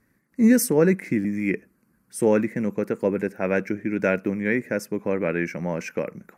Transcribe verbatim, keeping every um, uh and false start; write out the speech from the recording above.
این یه سوال کلیدیه، سوالی که نکات قابل توجهی رو در دنیای کسب و کار برای شما آشکار میکنه.